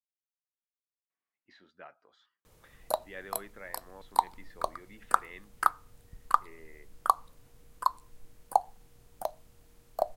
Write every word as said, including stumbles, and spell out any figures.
y sus datos. El día de hoy traemos un episodio diferente. Eh,